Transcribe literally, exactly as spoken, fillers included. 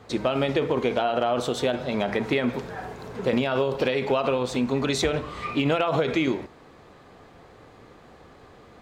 Principalmente porque cada trabajador social en aquel tiempo tenía dos, tres, cuatro o cinco inscripciones y no era objetivo.